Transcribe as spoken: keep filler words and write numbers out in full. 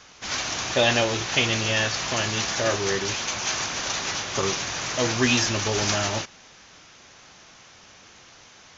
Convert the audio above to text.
Because I know it was a pain in the ass to find these carburetors for a reasonable amount.